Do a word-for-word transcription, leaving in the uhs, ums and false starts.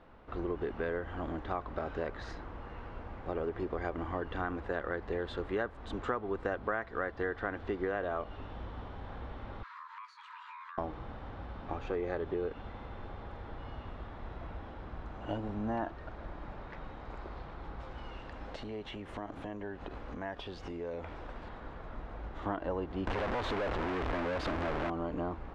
A little bit better. I don't want to talk about that because a lot of other people are having a hard time with that right there. So if you have some trouble with that bracket right there, trying to figure that out, I'll, I'll show you how to do it. Other than that, T H E front fender matches the uh, front L E D kit. I've also got the rear fender. I don't have it on right now.